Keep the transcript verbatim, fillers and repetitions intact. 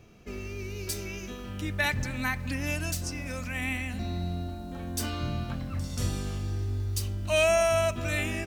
Keep acting like little children. Oh, please.